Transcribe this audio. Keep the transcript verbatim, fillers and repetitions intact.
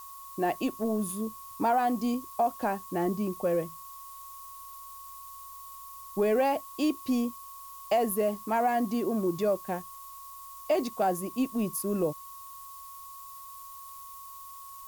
na ịkpụ ụzụ mara ndị Ọka na ndị Nkwere. Were ịpị eze mara ndị Ụmụdịọka. Ejikwazi ịkpụ ite ụlọ